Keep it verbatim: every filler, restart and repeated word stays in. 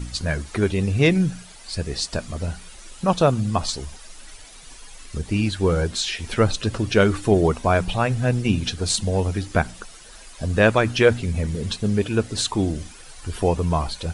"It's no good in him," said his stepmother. "Not a muscle." With these words she thrust little Joe forward by applying her knee to the small of his back, and thereby jerking him into the middle of the school before the master.